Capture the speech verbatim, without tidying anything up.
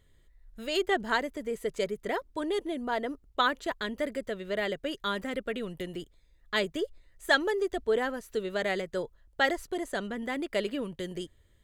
వేద భారతదేశ చరిత్ర పునర్నిర్మాణం పాఠ్య అంతర్గత వివరాలపై ఆధారపడి ఉంటుంది, అయితే సంబంధిత పురావస్తు వివరాలతో పరస్పర సంబంధాన్ని కలిగి ఉంటుంది.